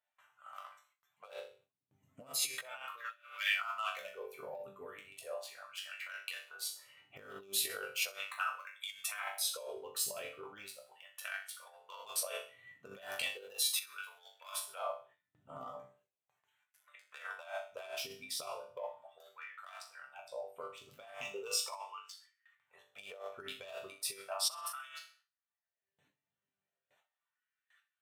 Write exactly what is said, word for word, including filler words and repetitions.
Um, but once you kind of clear that away, I'm not going to go through all the gory details here. I'm just going to try to get this hair loose here and show you kind of what an intact skull looks like, or reasonably intact skull. Although it looks like the back end of this too is a little busted up. Um, like there, that that should be solid bone the whole way across there, and that's all fur. So the back end of this skull is, is beat up pretty badly too. Now sometimes